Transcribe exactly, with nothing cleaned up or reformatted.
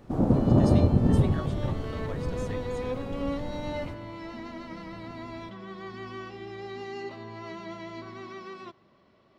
Deswegen, deswegen habe ich ihn auch genommen, weil ich das sehr gesehen habe.